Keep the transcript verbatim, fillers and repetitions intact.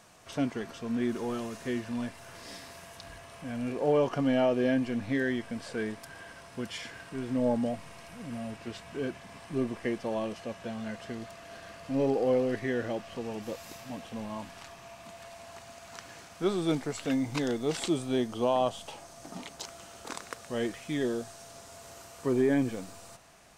eccentrics will need oil occasionally. And there's oil coming out of the engine here, you can see, which is normal. You know, it just it lubricates a lot of stuff down there too. And a little oiler here helps a little bit once in a while. This is interesting here. This is the exhaust right here for the engine.